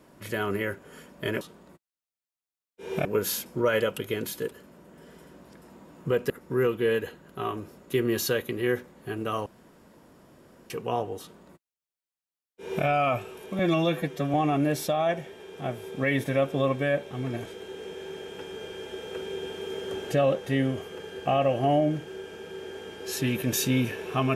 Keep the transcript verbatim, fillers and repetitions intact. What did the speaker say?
down here, and it was right up against it. But they're real good. Um, give me a second here and I'll it wobbles. Uh, we're going to look at the one on this side. I've raised it up a little bit. I'm going to tell it to auto home so you can see how much